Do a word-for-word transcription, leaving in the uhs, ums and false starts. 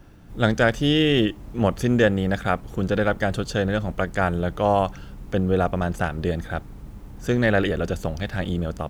หลังจากที่หมดสิ้นเดือนนี้นะครับคุณจะได้รับการชดเชยในเรื่องของประกันแล้วก็เป็นเวลาประมาณสามเดือนครับซึ่งในรายละเอียดเราจะส่งให้ทางอีเมลต่อ